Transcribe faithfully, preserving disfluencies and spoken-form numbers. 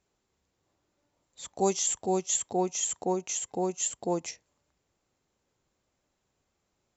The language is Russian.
скотч скотч скотч скотч скотч скотч